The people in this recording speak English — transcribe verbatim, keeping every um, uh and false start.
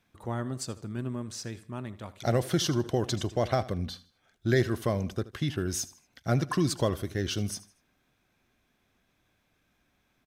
Requirements of the minimum safe manning document. An official report into what happened later found that Peters and the crew's qualifications